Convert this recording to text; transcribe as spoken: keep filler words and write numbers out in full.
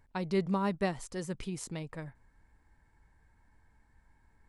I did my best as a peacemaker.